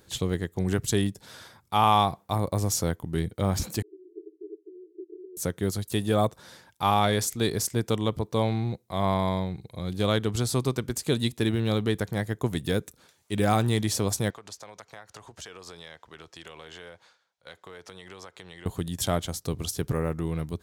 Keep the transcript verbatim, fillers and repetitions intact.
člověk jako může přejít. A, a, a zase jakoby těch takového, co chtějí dělat. A jestli, jestli tohle potom uh, dělají dobře, jsou to typicky lidi, kteří by měli být tak nějak jako vidět. Ideálně, když se vlastně jako dostanou tak nějak trochu přirozeně jakoby do té role, že jako je to někdo, za kým někdo chodí třeba často prostě pro radu, nebo